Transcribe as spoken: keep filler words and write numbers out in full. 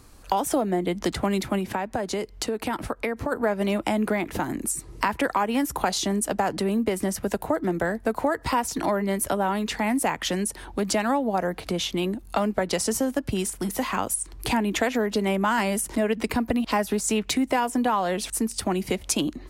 also amended the twenty twenty-five budget to account for airport revenue and grant funds. After audience questions about doing business with a court member, the court passed an ordinance allowing transactions with General Water Conditioning, owned by Justice of the Peace Lisa House. County Treasurer Danae Mize noted the company has received two thousand dollars since twenty fifteen.